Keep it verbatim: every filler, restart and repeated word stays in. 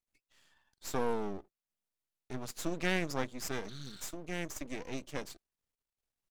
So it was two games, like you said, two games to get eight catches.